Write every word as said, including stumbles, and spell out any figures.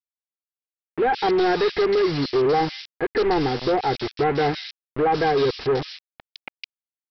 Ne ame aɖeke meyi o la, ekema nadɔ aɖukpada blada yekpɔ.